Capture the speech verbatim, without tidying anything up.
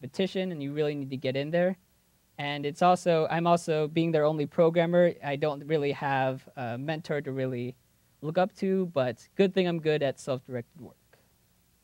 competition and you really need to get in there. And it's also, I'm also, being their only programmer, I don't really have a mentor to really look up to, but good thing I'm good at self-directed work.